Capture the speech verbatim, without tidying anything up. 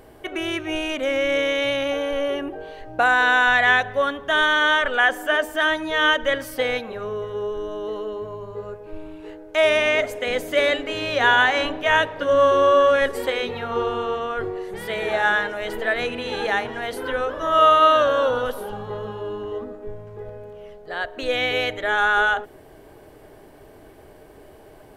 Viviré para contar las hazañas del Señor. Este es el día en que actuó el Señor, sea nuestra alegría y nuestro gozo. La piedra